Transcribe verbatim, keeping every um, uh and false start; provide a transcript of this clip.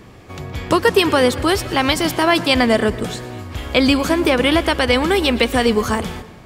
Poco tiempo después, la mesa estaba llena de rotus. El dibujante abrió la tapa de uno y empezó a dibujar.